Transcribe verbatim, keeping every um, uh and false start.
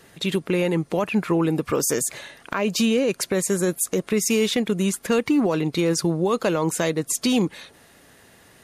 to play an important role in the process. I G A expresses its appreciation to these thirty volunteers who work alongside its team